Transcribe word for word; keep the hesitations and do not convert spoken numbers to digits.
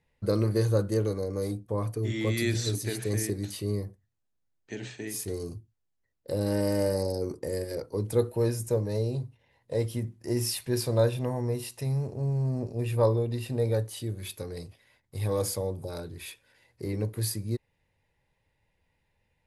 Dano verdadeiro, né? Não importa o quanto de Isso, resistência ele perfeito. tinha. Perfeito. Sim. É, é, outra coisa também é que esses personagens normalmente têm um- uns valores negativos também em relação ao Darius. Ele não conseguia